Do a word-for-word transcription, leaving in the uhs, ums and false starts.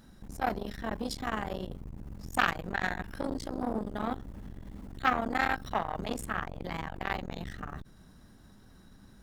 สวัสดีค่ะพี่ชัยสายมาครึ่งชั่วโมงเนาะคราวหน้าขอไม่สายแล้วได้ไหมคะ